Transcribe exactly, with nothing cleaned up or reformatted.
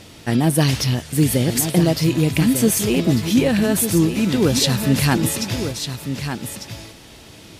Deiner Seite. Sie selbst änderte ihr ganzes Leben. Hier hörst du, wie du es schaffen kannst.